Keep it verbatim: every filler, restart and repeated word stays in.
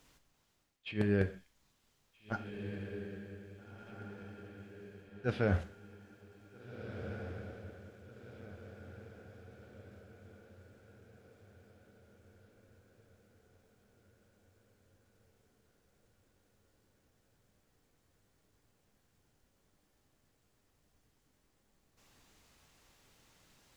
Tu es... ah, tout à fait.